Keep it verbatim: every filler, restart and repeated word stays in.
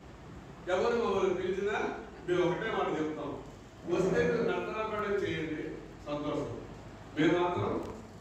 ఎవరు మమ్మల్ని పిలిచినా మేము ఒకటే మాట చెప్తాం, వస్తే మీరు నర్తనాపేట చేయండి, సంతోషం. మేము మాత్రం